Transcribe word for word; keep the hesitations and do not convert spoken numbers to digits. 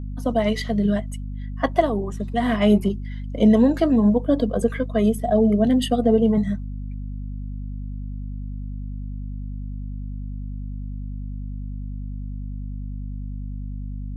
لحظة بعيشها دلوقتي حتى لو شكلها عادي، لأن ممكن من بكرة تبقى ذكرى كويسة قوي وأنا مش واخدة بالي منها.